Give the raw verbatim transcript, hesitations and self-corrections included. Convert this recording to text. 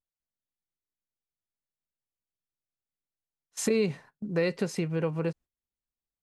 Sí, de hecho sí, pero por eso